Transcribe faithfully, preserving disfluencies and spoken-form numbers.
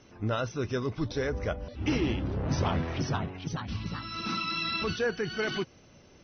Nastavak jednog početka i... Zajr, zajr, zajr, zajr. Početak prepočetka.